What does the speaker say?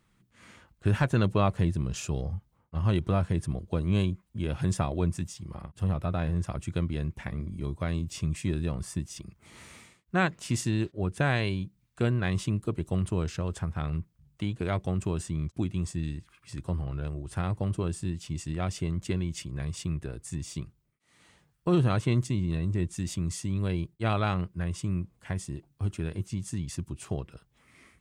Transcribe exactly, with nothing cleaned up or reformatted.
可是他真的不知道可以怎么说，然后也不知道可以怎么问，因为也很少问自己嘛，从小到大也很少去跟别人谈有关于情绪的这种事情。那其实我在跟男性个别工作的时候，常常第一个要工作的事情不一定是是共同任务，常常工作的是其实要先建立起男性的自信。为什么要先建立男性的自信？是因为要让男性开始会觉得、欸、自己自己是不错的，